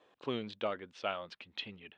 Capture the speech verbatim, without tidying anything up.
Clune's dogged silence continued.